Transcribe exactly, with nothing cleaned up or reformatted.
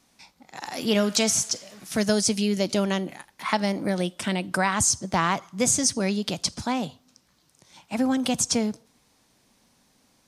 Uh, you know, just for those of you that don't un- haven't really kind of grasped that, this is where you get to play. Everyone gets to